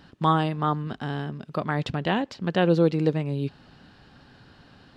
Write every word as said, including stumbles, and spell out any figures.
My mum um, got married to my dad. My dad was already living in U K.